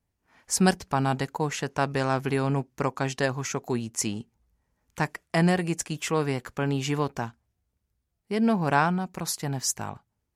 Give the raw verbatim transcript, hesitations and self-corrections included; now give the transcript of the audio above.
Smrt pana de Cocheta byla v Lyonu pro každého šokující. Tak energický člověk plný života. Jednoho rána prostě nevstal.